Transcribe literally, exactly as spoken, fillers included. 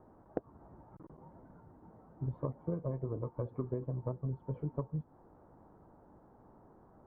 The software I develop has to build and run on a special company's